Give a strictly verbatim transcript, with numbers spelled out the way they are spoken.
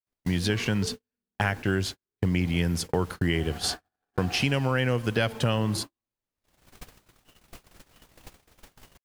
musicians, actors, comedians, or creatives. From Chino Moreno of the Deftones